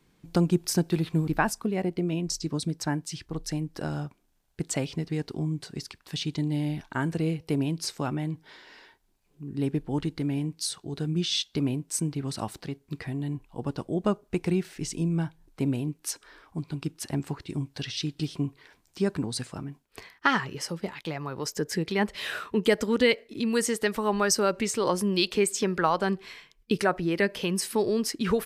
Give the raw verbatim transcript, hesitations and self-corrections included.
Dann gibt es natürlich nur die vaskuläre Demenz, die was mit zwanzig Prozent äh, bezeichnet wird, und es gibt verschiedene andere Demenzformen, Lewy-Body-Demenz oder Mischdemenzen, die was auftreten können. Aber der Oberbegriff ist immer Demenz, und dann gibt es einfach die unterschiedlichen Diagnoseformen. Ah, jetzt habe ich auch gleich mal was dazu gelernt. Und Gertrude, ich muss jetzt einfach einmal so ein bisschen aus dem Nähkästchen plaudern. Ich glaube, jeder kennt es von uns. Ich hoffe,